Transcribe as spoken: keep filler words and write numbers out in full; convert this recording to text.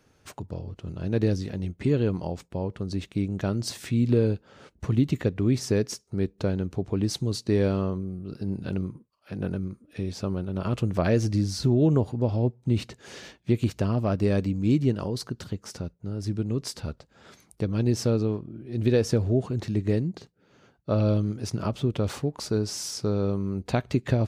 aufgebaut. Und einer, der sich ein Imperium aufbaut und sich gegen ganz viele Politiker durchsetzt mit einem Populismus, der in einem in einem, ich sag mal, in einer Art und Weise, die so noch überhaupt nicht wirklich da war, der die Medien ausgetrickst hat, ne, sie benutzt hat. Der Mann ist also, entweder ist er hochintelligent, ähm, ist ein absoluter Fuchs, ist ähm, Taktiker